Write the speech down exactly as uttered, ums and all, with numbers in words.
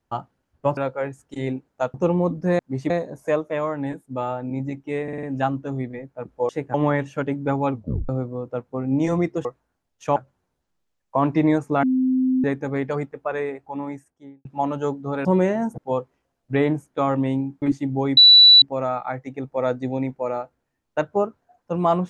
রাখার স্কিল, তার মধ্যে বেশি সেলফ অ্যাওয়ারনেস বা নিজেকে জানতে হইবে, তারপর সময়ের সঠিক ব্যবহার করতে হইব, তারপর নিয়মিত সব কন্টিনিউয়াস লার্নিং যাইতে হবে। এটা হইতে পারে কোনো স্কিল মনোযোগ ধরে প্রথমে ব্রেন স্টর্মিং, বেশি বই পড়া, আর্টিকেল পড়া, জীবনী পড়া, তারপর তোর মানুষ